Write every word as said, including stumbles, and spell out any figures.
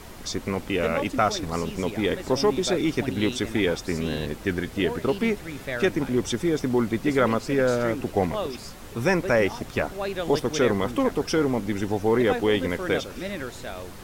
την οποία, η τάση μάλλον την οποία εκπροσώπησε, είχε την πλειοψηφία στην Κεντρική Επιτροπή και την πλειοψηφία στην πολιτική γραμματεία του κόμματος. Δεν τα έχει πια. Πώς το ξέρουμε αυτό? Το ξέρουμε από την ψηφοφορία που έγινε χθες